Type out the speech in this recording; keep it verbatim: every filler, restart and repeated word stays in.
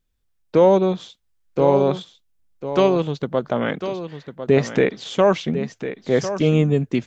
Todos, todos, todos los departamentos, desde sourcing, que es quien identifica